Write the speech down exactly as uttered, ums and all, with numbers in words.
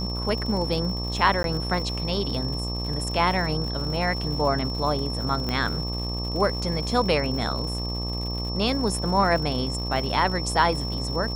quick-moving, chattering French Canadians, and the scattering of American-born employees among them, worked in the Tilbury mills. Nan was the more amazed by the average size of these work